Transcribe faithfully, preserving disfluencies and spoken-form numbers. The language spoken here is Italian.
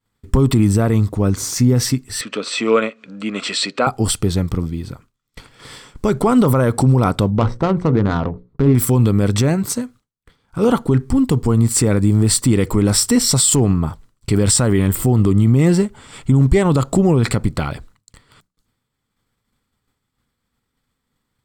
puoi utilizzare in qualsiasi situazione di necessità o spesa improvvisa. Poi quando avrai accumulato abbastanza denaro per il fondo emergenze, allora a quel punto puoi iniziare ad investire quella stessa somma che versavi nel fondo ogni mese in un piano d'accumulo del capitale.